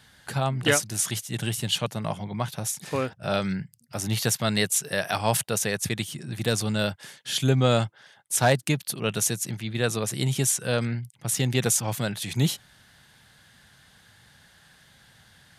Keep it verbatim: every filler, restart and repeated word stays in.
kam, dass ja. du das richtig, den richtigen Shot dann auch mal gemacht hast. Voll. Ähm, also nicht, dass man jetzt äh, erhofft, dass er jetzt wirklich wieder so eine schlimme Zeit gibt oder dass jetzt irgendwie wieder so was Ähnliches ähm, passieren wird. Das hoffen wir natürlich nicht.